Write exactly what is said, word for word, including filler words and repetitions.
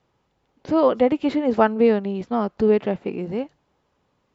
so dedication is one way only it's not a two way traffic is it